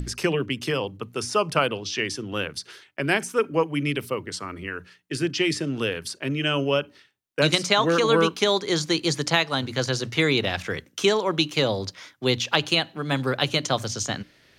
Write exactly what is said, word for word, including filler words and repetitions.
Kill or Be Killed, but the subtitle is Jason Lives. And that's the, what we need to focus on here, is that Jason lives. And you know what? That's, you can tell we're, Kill or Be Killed is the is the tagline because there's a period after it. Kill or Be Killed, which I can't remember. I can't tell if it's a sentence.